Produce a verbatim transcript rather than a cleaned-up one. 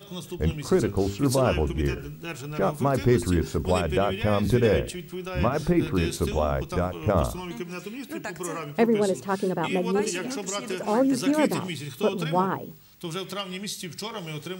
and critical survival gear. Shop my patriot supply dot com today. my patriot supply dot com. Everyone is talking about magnesium. It's all you hear about. But why?